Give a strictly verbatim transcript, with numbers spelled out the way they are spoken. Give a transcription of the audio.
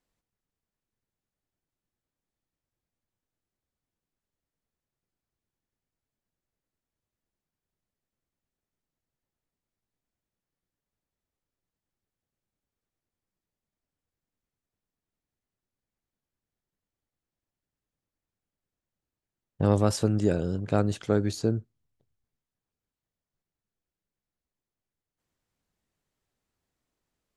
Aber was, wenn die äh, gar nicht gläubig sind?